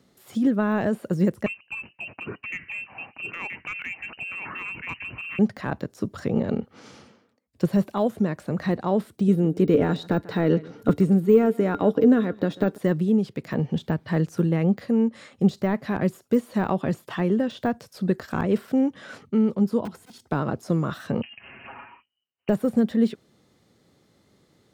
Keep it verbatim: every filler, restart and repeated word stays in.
Ziel war es, also jetzt Karte zu bringen. Das heißt Aufmerksamkeit auf diesen D D R-Stadtteil, auf diesen sehr, sehr, auch innerhalb der Stadt sehr wenig bekannten Stadtteil zu lenken, ihn stärker als bisher auch als Teil der Stadt zu begreifen und so auch sichtbarer zu machen. Das ist natürlich